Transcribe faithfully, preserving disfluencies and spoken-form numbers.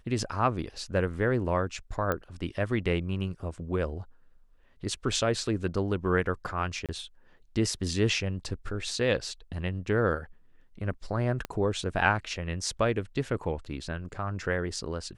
it is obvious that a very large part of the everyday meaning of will is precisely the deliberate or conscious disposition to persist and endure in a planned course of action in spite of difficulties and contrary solicitations.